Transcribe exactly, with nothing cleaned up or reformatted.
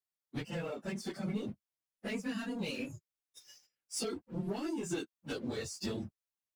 Michaela, thanks for coming in. Thanks for having me. So why is it that we're still